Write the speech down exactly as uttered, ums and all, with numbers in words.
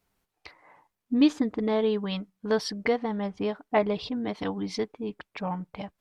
Mmi-s n tnariwin d aṣeggad amaziɣ ala kemm a tawizet i yeččuṛen tiṭ.